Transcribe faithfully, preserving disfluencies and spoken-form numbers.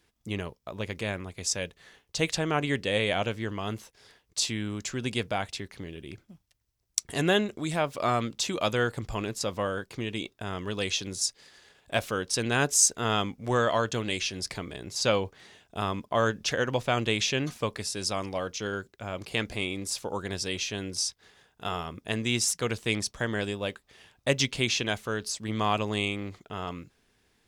you know, like, again, like I said, take time out of your day, out of your month to truly give back to your community. And then we have um, two other components of our community um, relations efforts, and that's um, where our donations come in. So um, our charitable foundation focuses on larger um, campaigns for organizations, um, and these go to things primarily like education efforts, remodeling, um,